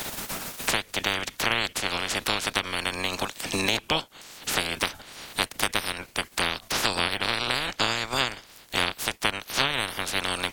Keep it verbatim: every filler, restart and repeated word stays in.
Setti David Kreutzilla oli se tosi tämmöinen niin kuin nepo siitä, että tähän tota, tulee edelleen aivan. Ja sitten Sainenhan siinä on niin